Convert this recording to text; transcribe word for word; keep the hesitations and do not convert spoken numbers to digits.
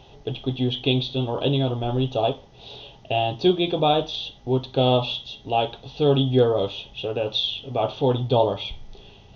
but you could use Kingston or any other memory type. And two gigabytes would cost like thirty euros, so that's about forty dollars.